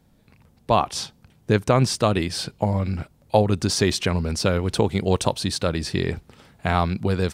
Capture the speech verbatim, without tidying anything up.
But they've done studies on older deceased gentlemen. So we're talking autopsy studies here, um, where they've